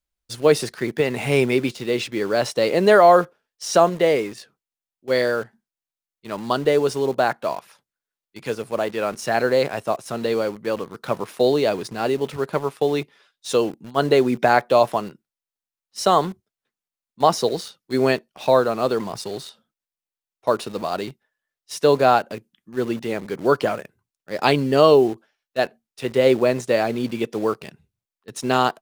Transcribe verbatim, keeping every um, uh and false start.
voices creep in, hey, maybe today should be a rest day. And there are some days where, you know, Monday was a little backed off because of what I did on Saturday. I thought Sunday I would be able to recover fully. I was not able to recover fully. So Monday we backed off on some muscles. We went hard on other muscles, parts of the body. Still got a really damn good workout in, right? I know that today, Wednesday, I need to get the work in. It's not